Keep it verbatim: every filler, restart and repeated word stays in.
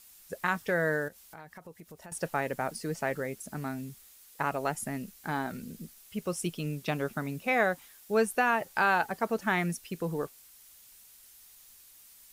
after a couple of people testified about suicide rates among adolescent um, people seeking gender affirming care, was that uh, a couple of times people who were